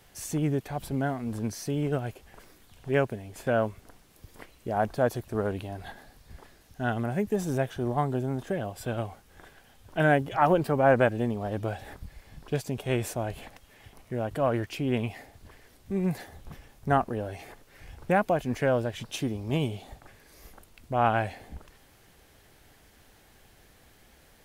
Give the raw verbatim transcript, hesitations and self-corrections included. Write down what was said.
see the tops of mountains and see like the opening. So yeah, I, I took the road again. Um, and I think this is actually longer than the trail. So, and I, I wouldn't feel bad about it anyway, but just in case like you're like, oh, you're cheating. Mm, not really. The Appalachian Trail is actually cheating me by